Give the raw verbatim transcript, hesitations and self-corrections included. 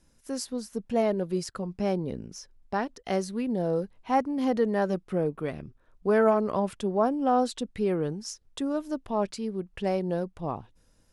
This was the plan of his companions, but, as we know, Haddon had another program, whereon after one last appearance, two of the party would play no part.